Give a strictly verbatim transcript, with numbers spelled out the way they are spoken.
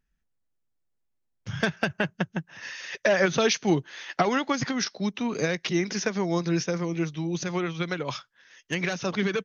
É, eu só, tipo, a única coisa que eu escuto é que entre Seven Wonders e Seven Wonders Duel, o Seven Wonders Duel é melhor. E é engraçado que ele veio